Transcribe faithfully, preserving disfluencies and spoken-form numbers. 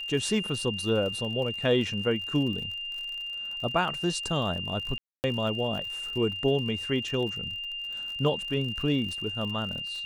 Josephus observes on one occasion very coolly, "About this time I put away my wife, who had borne me three children, not being pleased with her manners."